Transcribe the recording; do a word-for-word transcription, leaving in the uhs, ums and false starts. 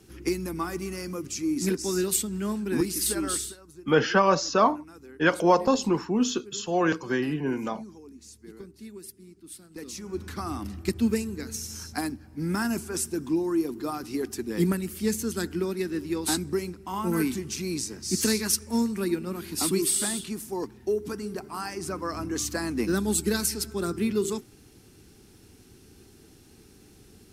En el poderoso nombre de Jesús. maca ass-a ilaq waṭas nufus sɣur Iqbayliyen-nneɣ. Que tú vengas and manifest the glory of God here today. Y manifiestes la gloria de Dios and bring honor hoy. To Jesus. Y traigas honra y honor a Jesús. And we thank you for opening the eyes of our understanding. Le damos gracias por abrir los ojos